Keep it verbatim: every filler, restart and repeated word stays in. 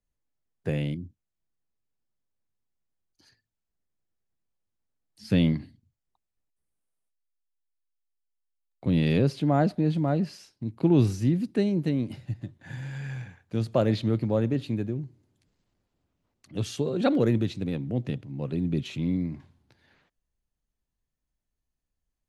Tem. Sim. Conheço demais, conheço demais. Inclusive tem, tem, tem uns parentes meus que moram em Betim, entendeu? Eu sou, já morei em Betim também há um bom tempo. Morei em Betim.